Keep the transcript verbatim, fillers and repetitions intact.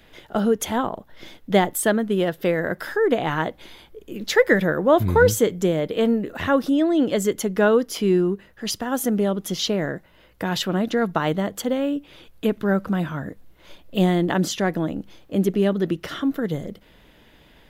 a hotel that some of the affair occurred at triggered her. Well, of mm-hmm. course it did. And how healing is it to go to her spouse and be able to share, gosh, when I drove by that today, it broke my heart and I'm struggling. And to be able to be comforted.